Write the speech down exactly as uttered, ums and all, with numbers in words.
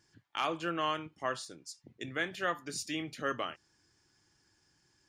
Algernon Parsons, inventor of the steam turbine.